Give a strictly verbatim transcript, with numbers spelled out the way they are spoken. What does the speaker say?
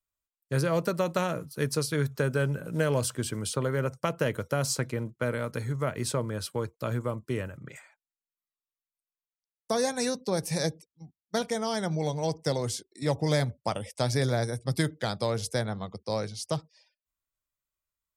Ja se otetaan tähän itse asiassa yhteyteen neloskysymys. Se oli vielä, että päteekö tässäkin periaate hyvä isomies voittaa hyvän pienen miehen? Tämä on jännä juttu, että, että melkein aina mulla on otteluissa joku lemppari tai silleen, että mä tykkään toisesta enemmän kuin toisesta.